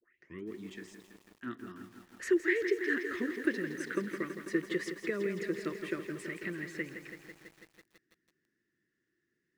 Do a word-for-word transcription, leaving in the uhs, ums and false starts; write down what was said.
through what you just outlined. So where did that confidence come from to just go into a soft shop and say, can I sing?